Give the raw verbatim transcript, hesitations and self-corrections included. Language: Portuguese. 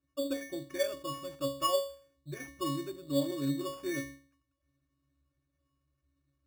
também qualquer atuação estatal desprovida de dolo ou erro grosseiro.